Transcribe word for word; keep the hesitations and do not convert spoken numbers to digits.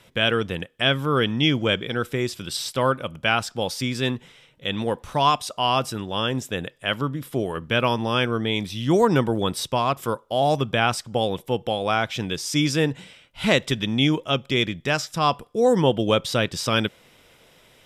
better than ever, a new web interface for the start of the basketball season, and more props, odds, and lines than ever before. BetOnline remains your number one spot for all the basketball and football action this season. Head to the new updated desktop or mobile website to sign up.